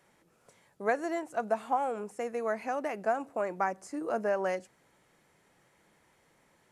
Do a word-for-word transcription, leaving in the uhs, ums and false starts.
Residents of the home say they were held at gunpoint by two of the alleged